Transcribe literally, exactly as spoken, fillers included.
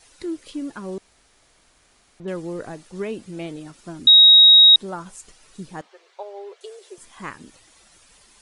took him a lot. There were a great many of them. At last he had them all in his hand.